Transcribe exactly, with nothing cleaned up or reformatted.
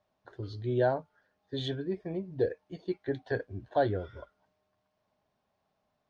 Teẓgi-a tejbed-iten-id i tikkelt n tayeḍ.